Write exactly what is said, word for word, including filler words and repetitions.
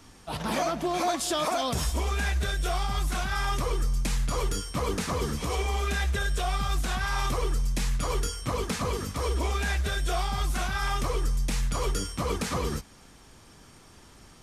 I have a pull my shots on. Who let the dogs out? Who, who, who, who, who let the dogs out? Who, who, who, who, who let the dogs out? Who, who, who, who.